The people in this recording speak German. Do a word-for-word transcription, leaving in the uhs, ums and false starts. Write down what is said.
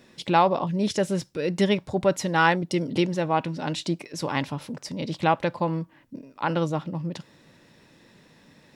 Ich glaube auch nicht, dass es direkt proportional mit dem Lebenserwartungsanstieg so einfach funktioniert. Ich glaube, da kommen andere Sachen noch mit.